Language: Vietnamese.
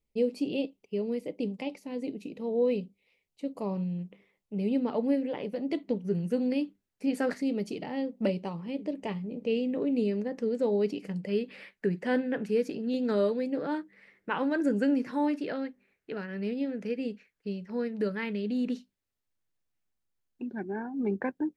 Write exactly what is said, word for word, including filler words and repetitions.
yêu chị ấy, thì ông ấy sẽ tìm cách xoa dịu chị thôi. Chứ còn nếu như mà ông ấy lại vẫn tiếp tục dửng dưng ấy, thì sau khi mà chị đã bày tỏ hết tất cả những cái nỗi niềm các thứ rồi, chị cảm thấy tủi thân, thậm chí là chị nghi ngờ ông ấy nữa, mà ông vẫn dửng dưng thì thôi chị ơi. Chị bảo là nếu như thế thì thì thôi đường ai nấy đi đi. Không thật á, mình cất á.